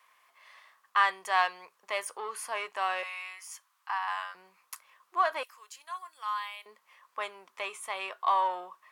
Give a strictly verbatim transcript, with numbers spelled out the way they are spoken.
And um, there's also those, um, what are they called? You know, online when they say, oh,